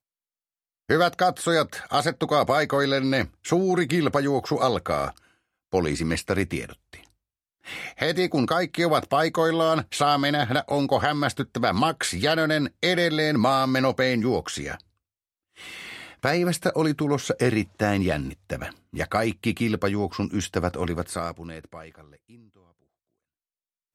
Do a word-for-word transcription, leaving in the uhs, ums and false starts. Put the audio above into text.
Hyvät katsojat, asettukaa paikoillenne. Suuri kilpajuoksu alkaa, poliisimestari tiedotti. Heti kun kaikki ovat paikoillaan, saamme nähdä, onko hämmästyttävä Max Jänönen edelleen maamme nopein juoksija. Päivästä oli tulossa erittäin jännittävä, ja kaikki kilpajuoksun ystävät olivat saapuneet paikalle intoa puhuen.